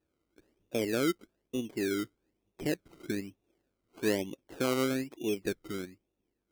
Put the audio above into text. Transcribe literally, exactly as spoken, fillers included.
Alert into Captain from Traveling with the Pin.